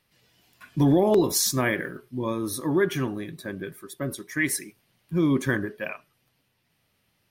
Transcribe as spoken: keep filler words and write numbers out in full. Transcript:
The role of Snyder was originally intended for Spencer Tracy, who turned it down.